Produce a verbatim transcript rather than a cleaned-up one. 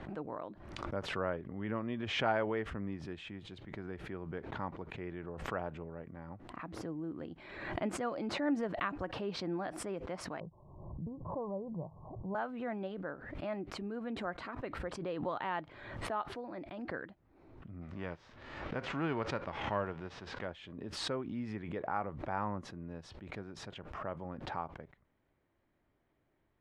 in the world. That's right. We don't need to shy away from these issues just because they feel a bit complicated or fragile right now. Absolutely. And so in terms of application, let's say it this way. Be courageous. Love your neighbor. And to move into our topic for today, we'll add thoughtful and anchored. Mm, yes, that's really what's at the heart of this discussion. It's so easy to get out of balance in this because it's such a prevalent topic.